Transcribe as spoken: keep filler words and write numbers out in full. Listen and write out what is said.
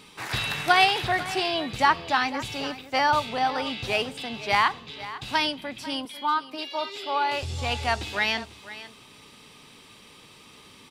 Playing for Team Duck Dynasty, Phil, Willie, Jason, Jeff. Playing for Team Swamp People, Troy, Jacob, Brand.